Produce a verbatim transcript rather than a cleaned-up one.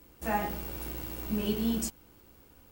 that maybe